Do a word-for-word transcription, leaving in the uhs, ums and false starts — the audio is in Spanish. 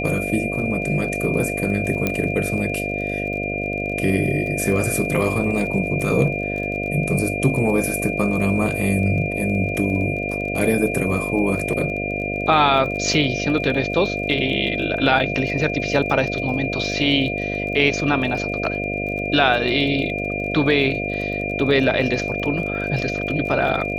para físicos, matemáticos, básicamente cualquier persona que, que se base su trabajo en una computadora. Entonces, ¿tú cómo ves este panorama en, en tu área de trabajo actual? Ah, sí, siéndote honestos, eh, la, la inteligencia artificial para estos momentos sí es una amenaza total. La, eh, tuve tuve la, el desfortunio, el desfortunio para